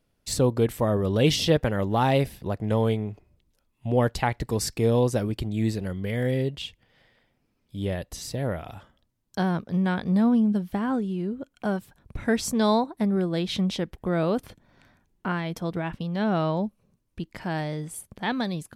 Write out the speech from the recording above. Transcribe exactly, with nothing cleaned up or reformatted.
so good for our relationship and our life, like knowing more tactical skills that we can use in our marriage. Yet, Sarah... Um, not knowing the value of personal and relationship growth, I told Rafi no, because that money's